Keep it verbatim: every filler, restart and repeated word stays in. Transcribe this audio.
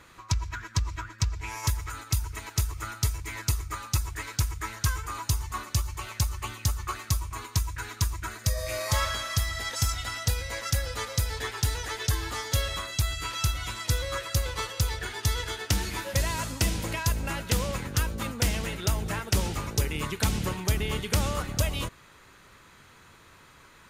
You come from, where did you go? Where did